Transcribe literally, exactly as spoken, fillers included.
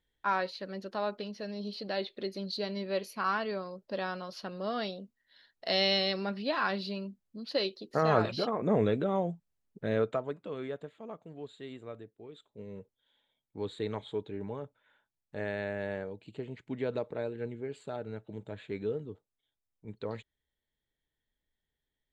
Acha, mas eu tava pensando em a gente dar de presente de aniversário pra nossa mãe, é uma viagem. Não sei, o que que você Ah, acha? legal. Não, legal. É, eu tava, então, eu ia até falar com vocês lá depois, com você e nossa outra irmã, é, o que que a gente podia dar pra ela de aniversário, né? Como tá chegando. Então, acho